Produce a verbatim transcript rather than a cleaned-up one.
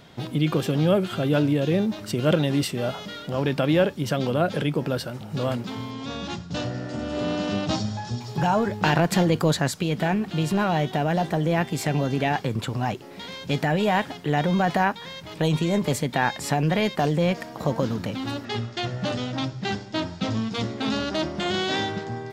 Hiriko soinuak jaialdiaren seigarren edizioa. Gaur eta bihar izango da Herriko plazan, doan. Gaur arratsaldeko zazpietan Biznaga eta Bala taldeak izango dira entzungai. Eta bihar, larunbata, Reincidentes eta Sandre taldeek joko dute.